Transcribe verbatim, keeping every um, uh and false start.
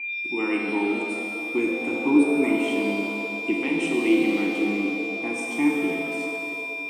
were involved, with the host nation eventually emerging as champions.